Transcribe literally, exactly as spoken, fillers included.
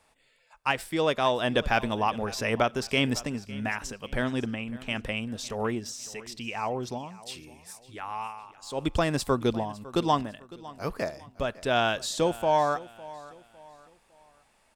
I feel like I'll end up having a lot more to say about this game. This thing is massive. Apparently the main campaign, the story, is sixty hours long. Jeez. Yeah. So I'll be playing this for a good long, good long minute. Okay. But uh, so far,